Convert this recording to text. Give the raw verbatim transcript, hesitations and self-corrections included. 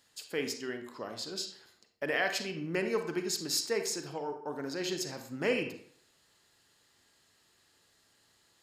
face during crisis. And actually, many of the biggest mistakes that organizations have made